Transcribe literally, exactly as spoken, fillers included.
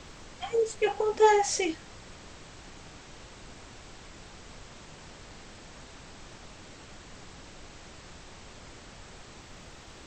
É isso que acontece.